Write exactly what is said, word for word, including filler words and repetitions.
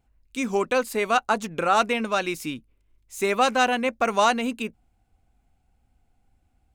ਕਿ ਹੋਟਲ ਸੇਵਾ ਅੱਜ ਡਰਾ ਦੇਣ ਵਾਲੀ ਸੀ। ਸੇਵਾਦਾਰਾ ਨੇ ਪਰਵਾਹ ਨਹੀਂ ਕੀਤੀ।